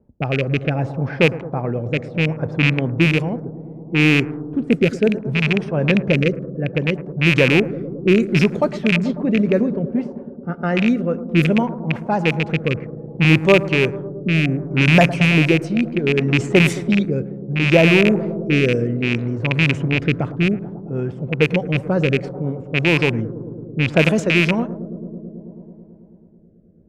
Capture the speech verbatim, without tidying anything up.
par leurs déclarations choc, par leurs actions absolument délirantes. Et toutes ces personnes vivent donc sur la même planète, la planète mégalo. Et je crois que ce Dico des mégalos est en plus un, un livre qui est vraiment en phase avec notre époque. Une époque où le maquis médiatique, les selfies mégalos et les, les envies de se montrer partout sont complètement en phase avec ce qu'on, ce qu'on voit aujourd'hui. On s'adresse à des gens